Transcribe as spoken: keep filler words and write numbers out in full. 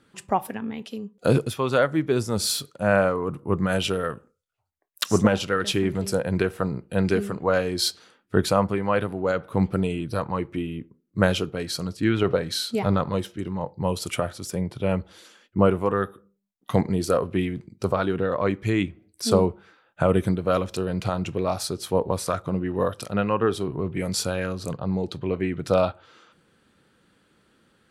much profit I'm making. I suppose every business uh, would would measure would measure their achievements in different in different mm. ways. For example, you might have a web company that might be measured based on its user base, yeah. and that might be the mo- most attractive thing to them. You might have other companies that would be the value of their I P, so mm. how they can develop their intangible assets, what what's that going to be worth, and then others will, will be on sales and, and multiple of EBITDA.